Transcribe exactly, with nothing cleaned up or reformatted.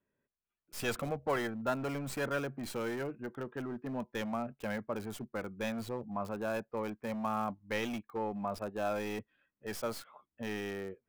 Si es como por ir dándole un cierre al episodio, yo creo que el último tema que a mí me parece súper denso, más allá de todo el tema bélico, más allá de esas eh,